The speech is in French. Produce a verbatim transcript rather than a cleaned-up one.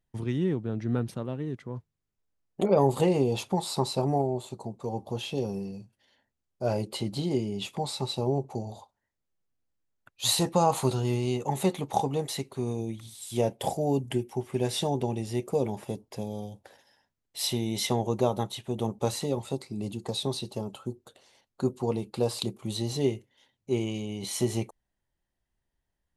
ouvrier ou bien du même salarié, tu vois. Ouais, en vrai, je pense sincèrement ce qu'on peut reprocher a, a été dit et je pense sincèrement pour, je sais pas, faudrait, en fait, le problème c'est que il y a trop de population dans les écoles, en fait. Euh, si, si on regarde un petit peu dans le passé, en fait, l'éducation c'était un truc que pour les classes les plus aisées et ces écoles